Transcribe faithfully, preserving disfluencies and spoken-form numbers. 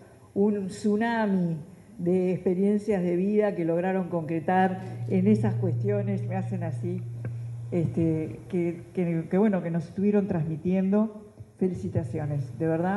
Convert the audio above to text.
un tsunami de experiencias de vida que lograron concretar en esas cuestiones, me hacen así, este, que, que, que, bueno, que nos estuvieron transmitiendo. Felicitaciones, de verdad.